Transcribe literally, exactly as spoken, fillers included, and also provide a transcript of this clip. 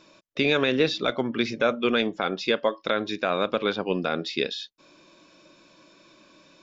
Tinc amb elles la complicitat d'una infància poc transitada per les abundàncies.